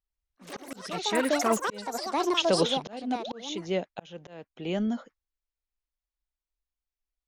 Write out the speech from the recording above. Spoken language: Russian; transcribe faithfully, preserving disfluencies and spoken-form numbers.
Кричали в толпе, что государь на площади ожидает пленных